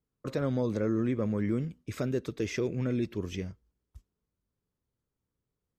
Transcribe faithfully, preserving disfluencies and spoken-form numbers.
Porten a moldre l'oliva molt lluny i fan de tot això una litúrgia.